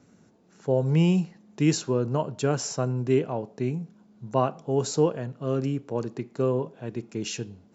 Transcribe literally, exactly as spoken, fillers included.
For me this were not just Sunday outing but also an early political education